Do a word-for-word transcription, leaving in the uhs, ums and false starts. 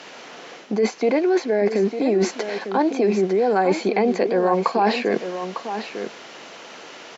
The student was very confused until he realized he entered the wrong classroom.